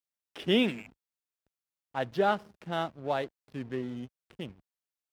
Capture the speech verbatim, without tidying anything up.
king. I just can't wait to be king.